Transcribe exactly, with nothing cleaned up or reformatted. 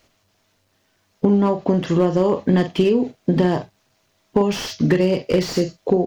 Un nou controlador natiu de PostgreSQL